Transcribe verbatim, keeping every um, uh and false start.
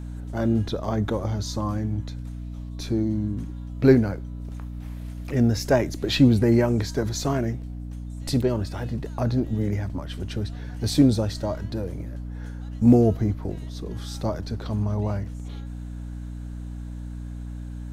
and I got her signed to Blue Note in the States, but she was their youngest ever signing. To be honest, I, did, I didn't really have much of a choice. As soon as I started doing it, more people sort of started to come my way.